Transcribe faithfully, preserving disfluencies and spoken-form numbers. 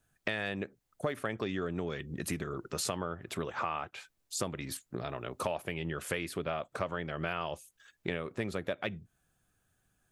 And quite frankly, you're annoyed. It's either the summer, it's really hot, somebody's, I don't know, coughing in your face without covering their mouth, you know, things like that. I